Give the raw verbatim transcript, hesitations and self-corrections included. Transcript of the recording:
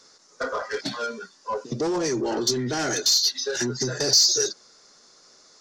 The boy was embarrassed and confessed it.